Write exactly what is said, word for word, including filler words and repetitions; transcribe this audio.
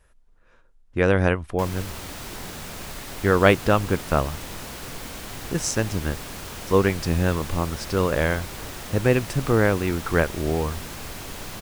The other had informed him. "You're a right dumb good fellow." This sentiment, floating to him upon the still air, had made him temporarily regret war.